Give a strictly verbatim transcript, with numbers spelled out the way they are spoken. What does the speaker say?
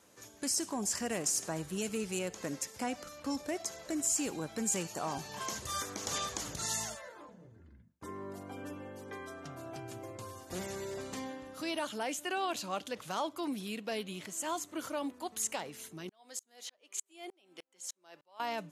Besoek ons gerus by w w w punt cape pulpit punt co punt za. Goeiedag luisteraars, hartlik welkom hier by die geselsprogram Kopskuif. My naam is Mirsha Eksteen en dit is vir my baie